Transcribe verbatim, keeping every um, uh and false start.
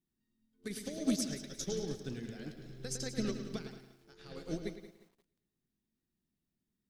Before we take a tour of the new land, let's take a look back at how it all began.